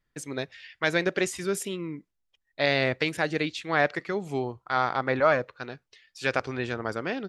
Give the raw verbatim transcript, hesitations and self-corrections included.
mesmo, né? Mas eu ainda preciso, assim, é, pensar direitinho a época que eu vou, a, a melhor época, né? Você já tá planejando mais ou menos?